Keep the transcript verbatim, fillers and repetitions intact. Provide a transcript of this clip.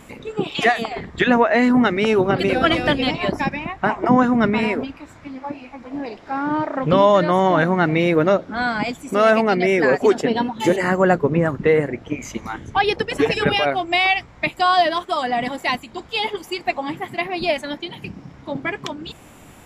¿Quién es ya, ella? Yo la, es un amigo, un amigo. ¿Por qué te pones tan nervioso? Ah, no, es un amigo. No, no, es un amigo, no. Ah, él sí no es un amigo, escuchen. Yo les hago la comida a ustedes riquísima. Oye, tú piensas que yo voy a comer pescado de dos dólares. O sea, si tú quieres lucirte con estas tres bellezas, nos tienes que comprar comida.